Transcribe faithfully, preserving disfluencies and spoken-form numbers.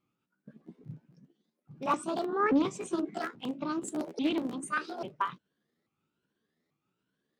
La ceremonia se centró en transmitir un mensaje de paz.